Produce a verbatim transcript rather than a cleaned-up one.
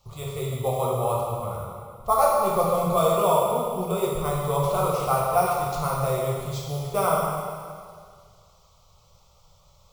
که خیلی باحال باهات میکنن. فقط مگاتون کایرا اون قولای پنجاه تا و صد که چند دقیقه پیش گفتم